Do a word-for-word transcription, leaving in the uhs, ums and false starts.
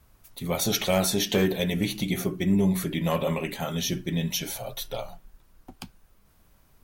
Die Wasserstraße stellt eine wichtige Verbindung für die nordamerikanische Binnenschifffahrt dar.